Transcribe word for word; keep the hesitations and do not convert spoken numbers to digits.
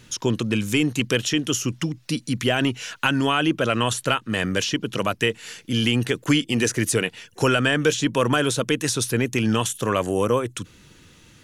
sconto del venti per cento su tutti i piani annuali per la nostra membership. Trovate il link qui in descrizione. Con la membership, ormai lo sapete, sostenete il nostro lavoro e tutti